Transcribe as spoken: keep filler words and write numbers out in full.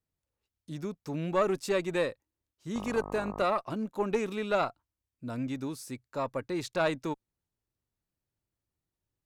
ಇದು ತುಂಬಾ ರುಚ್ಯಾಗಿದೆ! ಹೀಗಿರತ್ತೆ ಅಂತ ಅನ್ಕೊಂಡೇ ಇರ್ಲಿಲ್ಲ. ನಂಗಿದು ಸಿಕ್ಕಾಪಟ್ಟೆ ಇಷ್ಟ ಆಯ್ತು.